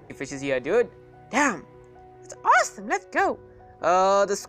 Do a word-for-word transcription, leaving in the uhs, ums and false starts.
fishes here, dude. Damn, it's awesome. Let's go. Uh, the